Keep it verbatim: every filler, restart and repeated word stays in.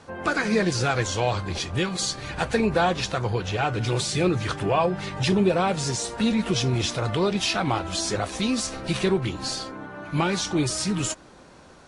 Para realizar as ordens de Deus, a Trindade estava rodeada de um oceano virtual de inumeráveis espíritos ministradores chamados serafins e querubins, mais conhecidos